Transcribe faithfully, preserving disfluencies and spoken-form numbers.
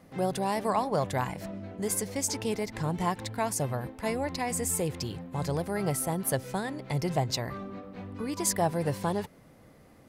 Rear-wheel drive or all-wheel drive, this sophisticated compact crossover prioritizes safety while delivering a sense of fun and adventure. Rediscover the fun of